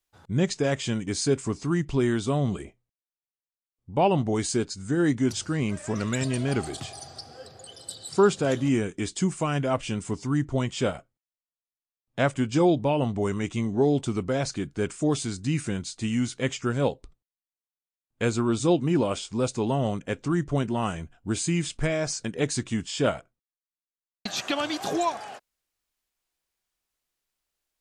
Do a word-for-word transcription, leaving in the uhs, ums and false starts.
Next action is set for three players only. Bolomboy sets very good screen for Nemanja Nedovic. First idea is to find option for three-point shot. After Joel Bolomboy making roll to the basket that forces defense to use extra help. As a result, Milos, left alone at three-point line, receives pass and executes shot.